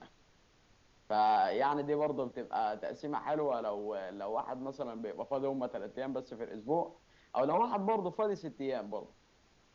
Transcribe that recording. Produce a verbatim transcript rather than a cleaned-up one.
فيعني دي برضه بتبقى تقسيمه حلوه لو لو واحد مثلا بيبقى فاضي هم ثلاث ايام بس في الاسبوع، او لو واحد برضه فاضي ست ايام برضه.